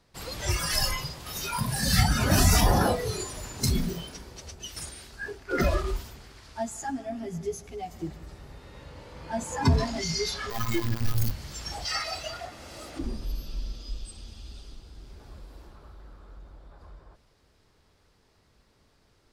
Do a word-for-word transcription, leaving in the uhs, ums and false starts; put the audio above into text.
A summoner has disconnected. A summoner has disconnected.